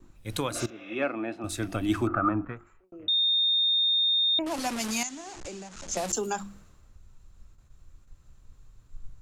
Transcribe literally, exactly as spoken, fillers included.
Esto va a ser el viernes, ¿no es cierto? Allí justamente. A la mañana se hace una